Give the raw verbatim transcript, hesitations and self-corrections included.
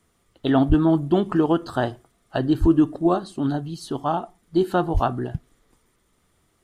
Elle en demande donc le retrait, à défaut de quoi son avis sera défavorable.